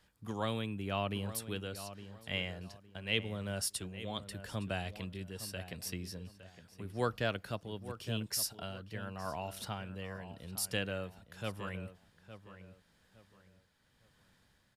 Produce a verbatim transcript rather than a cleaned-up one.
growing the audience growing with us audience and with enabling and us to enabling want to come back and do this second season. We've worked out a couple of the kinks uh, during our off time there, and instead of covering covering